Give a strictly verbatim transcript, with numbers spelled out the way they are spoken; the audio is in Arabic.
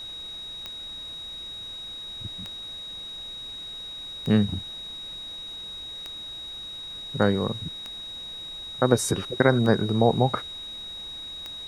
امم. ايوه. آه، بس الفكرة ان الموقف